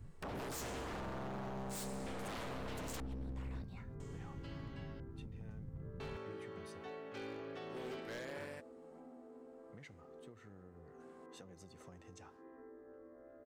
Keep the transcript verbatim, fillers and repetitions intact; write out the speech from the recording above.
有没有打扰你啊？没有，今天约去公司了。没什么，就是想给自己放一天假。